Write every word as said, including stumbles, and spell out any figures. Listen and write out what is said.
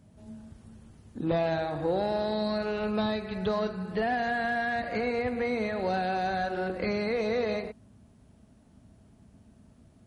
له المجد الدائم والإكرام